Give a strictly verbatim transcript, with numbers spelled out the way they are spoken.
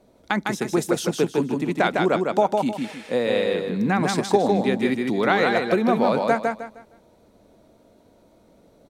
Anche se questa superconduttività dura pochi eh, nanosecondi addirittura, è la prima volta